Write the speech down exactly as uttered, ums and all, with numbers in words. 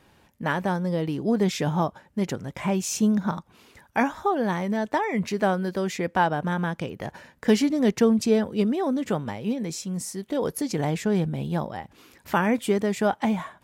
拿到那个礼物的时候那种的开心哈。而后来呢，当然知道那都是爸爸妈妈给的，可是那个中间也没有那种埋怨的心思，对我自己来说也没有哎，反而觉得说哎呀，